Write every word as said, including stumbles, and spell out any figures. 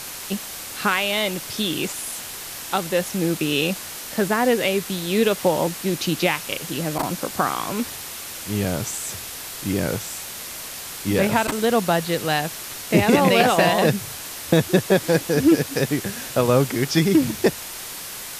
high-end piece of this movie, because that is a beautiful Gucci jacket he has on for prom. Yes. Yes. Yes. They had a little budget left. They had a little. Hello, Gucci.